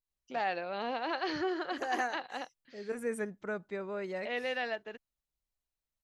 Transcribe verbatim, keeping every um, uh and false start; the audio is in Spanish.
Claro. Entonces el propio Boyac. Él era la tercera.